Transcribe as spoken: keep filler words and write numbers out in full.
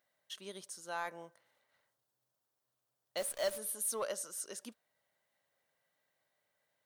schwierig zu sagen. Es, es, es ist so, es, ist, es gibt